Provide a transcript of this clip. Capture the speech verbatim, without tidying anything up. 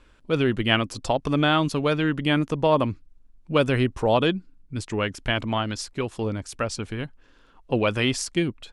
Whether he began at the top of the mounds or whether he began at the bottom, whether he prodded, Mister Wegg's pantomime is skillful and expressive here, or whether he scooped,